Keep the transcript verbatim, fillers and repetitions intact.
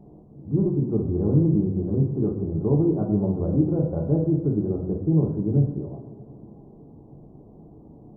Двигатель турбирования бензиновый четырехцилиндровый объемом два литра с отдачей сто девяносто семь лошадиных сил.